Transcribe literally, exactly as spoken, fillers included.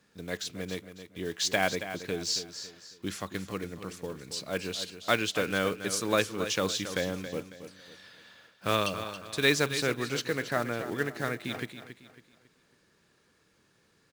The next minute, you're ecstatic because we fucking put in a performance. I just, I just don't know. It's the life of a Chelsea fan, but uh, today's episode, we're just gonna kind of, we're gonna kind of keep.